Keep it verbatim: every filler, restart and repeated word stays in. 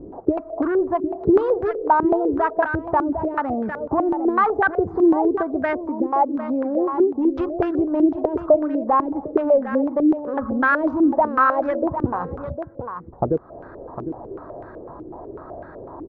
que cruza quinze bairros da capital cearense, com mais absoluta diversidade de uso e de entendimento das comunidades que residem às margens da área do parque.